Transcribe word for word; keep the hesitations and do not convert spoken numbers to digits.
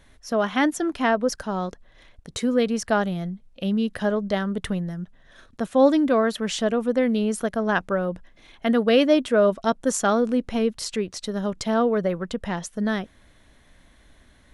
So a hansom cab was called. The two ladies got in. Amy cuddled down between them. The folding doors were shut over their knees like a lap-robe, and away they drove up the solidly paved streets to the hotel where they were to pass the night.